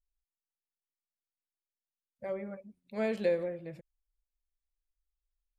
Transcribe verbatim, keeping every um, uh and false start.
Ah oui, ouais. Ouais, je l'ai ouais, je l'ai fait.